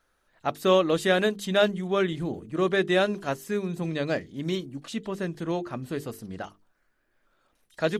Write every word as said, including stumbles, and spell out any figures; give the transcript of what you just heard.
앞서 러시아는 지난 유월 이후 유럽에 대한 가스 운송량을 이미 육십 퍼센트로 감소했었습니다. 가즈